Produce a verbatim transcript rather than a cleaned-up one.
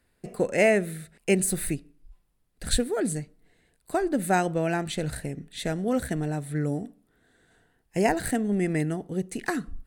כואב, אינסופי. תחשבו על זה. כל דבר בעולם שלכם שאמרו לכם עליו לא, היה לכם ממנו רתיעה.